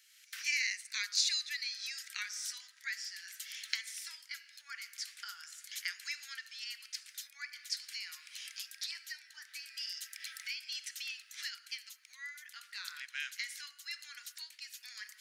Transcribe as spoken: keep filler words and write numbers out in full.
Yes, our children and youth are so precious and so important to us, and we want to be able to pour into them and give them what they need. They need to be equipped in the Word of God. Amen. And so we want to focus on